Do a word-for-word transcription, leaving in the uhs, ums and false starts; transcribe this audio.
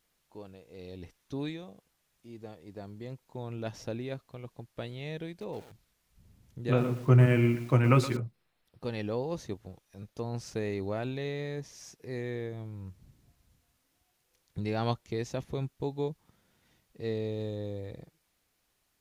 con eh, el estudio y, ta- y también con las salidas con los compañeros y todo, po, ¿ya? Claro, con el, con el ocio. Con el ocio, po. Entonces igual es, em, digamos que esa fue un poco, eh,